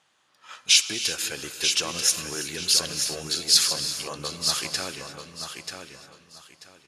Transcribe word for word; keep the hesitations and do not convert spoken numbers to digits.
Später verlegte Jonathan Williams seinen Wohnsitz von London nach Italien.